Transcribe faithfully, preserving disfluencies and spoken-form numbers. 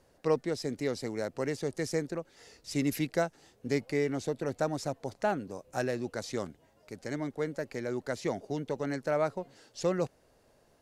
propio sentido de seguridad. Por eso este centro significa de que nosotros estamos apostando a la educación, que tenemos en cuenta que la educación junto con el trabajo son los